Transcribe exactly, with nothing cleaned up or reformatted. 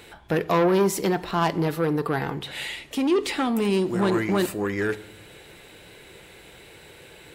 but always in a pot, never in the ground. Can you tell me Where when... were you when, four years?